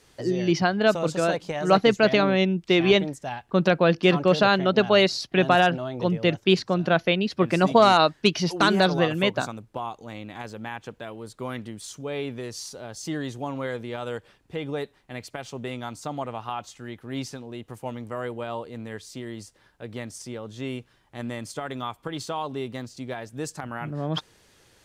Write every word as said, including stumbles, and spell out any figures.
Lisandra, porque lo hace prácticamente bien contra cualquier cosa. No te puedes preparar counter picks contra Phoenix porque no juega picks estándares del meta. Piglet and Xpecial being on somewhat of a hot streak recently, performing very well in their series against C L G, and then starting off pretty solidly against you guys this time around.